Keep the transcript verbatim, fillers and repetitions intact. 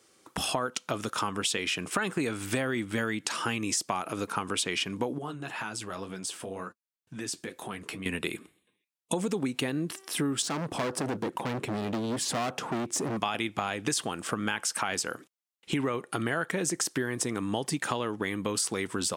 part of the conversation. Frankly, a very, very tiny spot of the conversation, but one that has relevance for this Bitcoin community. Over the weekend, through some parts of the Bitcoin community, you saw tweets embodied by this one from Max Keiser. He wrote, "America is experiencing a multicolor rainbow slave result.